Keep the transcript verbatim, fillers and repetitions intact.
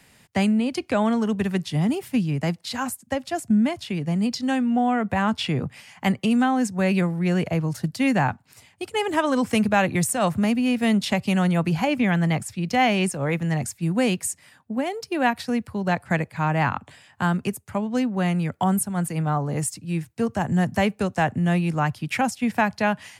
they need to go on a little bit of a journey for you. They've just they've just met you. They need to know more about you. And email is where you're really able to do that. You can even have a little think about it yourself, maybe even check in on your behavior in the next few days or even the next few weeks. When do you actually pull that credit card out? Um, it's probably when you're on someone's email list, you've built that, no, they've built that know you, like you, trust you factor,